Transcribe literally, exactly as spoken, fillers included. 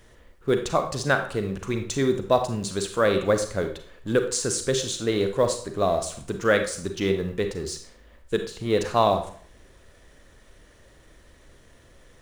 who had tucked his napkin between two of the buttons of his frayed waistcoat, looked suspiciously across the glass with the dregs of the gin and bitters that he had halved